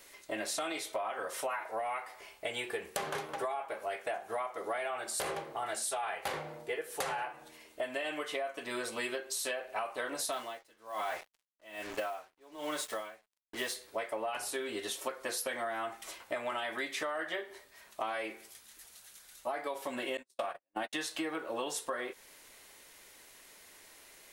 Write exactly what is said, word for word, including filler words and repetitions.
in a sunny spot or a flat rock, and you can drop it like that. Drop it right on its on its side. Get it flat, and then what you have to do is leave it sit out there in the sunlight to dry. And uh, you'll know when it's dry. You just, like a lasso, you just flick this thing around, and when I recharge it, I I go from the inside, and I just give it a little spray.